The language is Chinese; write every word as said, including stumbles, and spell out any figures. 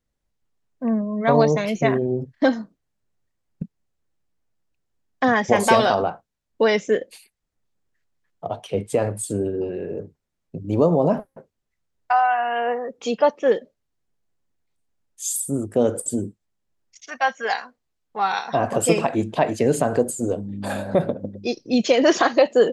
嗯，让我想一下。OK，啊，我想到了，想好了。我也是。OK，这样子，你问我啦。呃，几个字？四个字四个字啊。哇啊，可是他，OK。以他以前是三个字的。以以前是三个字。